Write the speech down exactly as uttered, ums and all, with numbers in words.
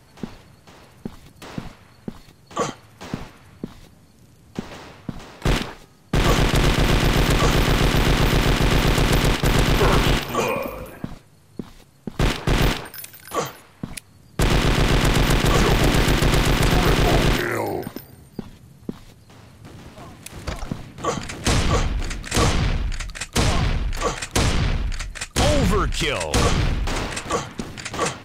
Overkill.